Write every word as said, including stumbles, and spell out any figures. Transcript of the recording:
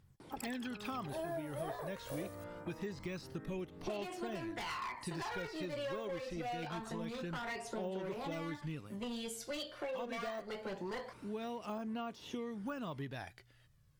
Andrew Thomas will be your host next week with his guest, the poet Paul Tran, to discuss his well-received debut collection, All the Flowers Kneeling. The Sweet Cream Matte Liquid Lip. Well, I'm not sure when I'll be back.